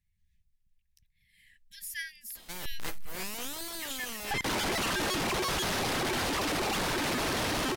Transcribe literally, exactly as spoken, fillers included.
Och sen så jag kände